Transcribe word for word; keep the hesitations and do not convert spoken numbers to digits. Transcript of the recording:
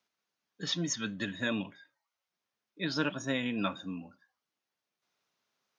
Asmi tbeddel tamurt i ẓriɣ tayri-nneɣ temmut.